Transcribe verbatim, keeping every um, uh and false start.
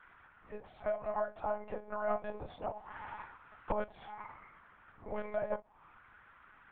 it's having a hard time getting around in the snow. But when I have